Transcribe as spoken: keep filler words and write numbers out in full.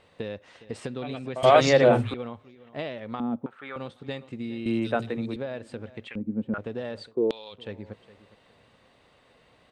essendo lingue straniere confluivano, eh, ma confluivano studenti di tante lingue diverse, perché c'è chi faceva tedesco, c'è chi faceva